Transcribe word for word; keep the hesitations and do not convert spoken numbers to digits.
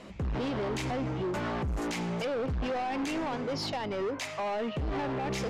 we will help you. If you are new on this channel or you have not subscribed